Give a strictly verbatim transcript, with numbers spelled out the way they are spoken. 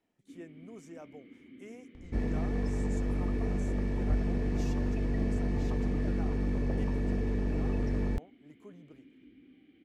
qui est nauséabond. Et il y a, si ce n'est pas littéralement, il change de ça, il change de canard. Et puis, il y a les colibris.